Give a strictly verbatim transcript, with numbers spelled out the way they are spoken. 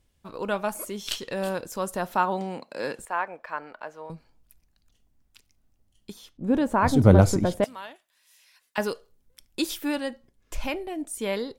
oder was ich äh, so aus der Erfahrung äh, sagen kann. Also ich würde sagen, das überlasse ich mal. Also ich würde tendenziell